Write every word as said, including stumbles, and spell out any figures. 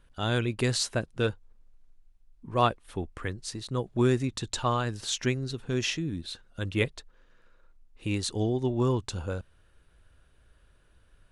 I only guess that the rightful prince is not worthy to tie the strings of her shoes, and yet he is all the world to her.